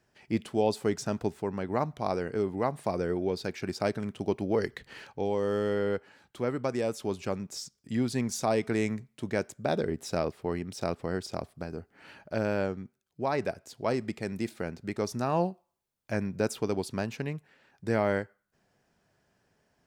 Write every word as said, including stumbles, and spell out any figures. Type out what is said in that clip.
It was, for example, for my grandfather, uh, grandfather who was actually cycling to go to work, or to everybody else was just using cycling to get better itself, or himself or herself better. Um, why that? Why it became different? Because now, and that's what I was mentioning, there are